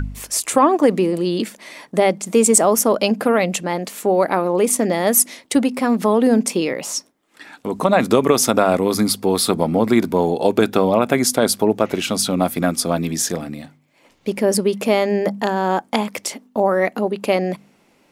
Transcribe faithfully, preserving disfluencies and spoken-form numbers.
strongly believe that this is also encouragement for our listeners to become volunteers. Konať dobro sa dá rôznym spôsobom, modlitbou, obetou, ale takisto aj spolupatričnosťou na financovaní vysielania. Because we can uh, act or we can